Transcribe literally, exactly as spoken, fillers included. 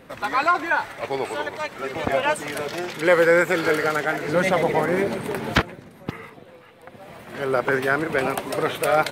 Τα καλώδια! Από εδώ, από εδώ. Βλέπετε, δεν θέλει τελικά να κάνει δηλώσεις, αποχωρεί. Έλα παιδιά, μην μπαίνω μπροστά.